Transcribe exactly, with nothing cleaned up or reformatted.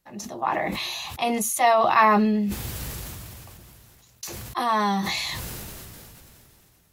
into the water. And so, um, uh,